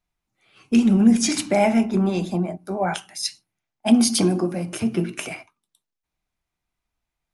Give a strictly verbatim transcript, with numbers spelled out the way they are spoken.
Энэ үнэгчилж байгаа гинэ хэмээн дуу алдаж анир чимээгүй байдлыг гэвдлээ.